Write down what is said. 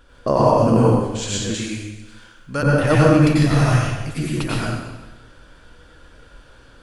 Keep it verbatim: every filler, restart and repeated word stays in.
Oh no, said she, but help me to die if you can.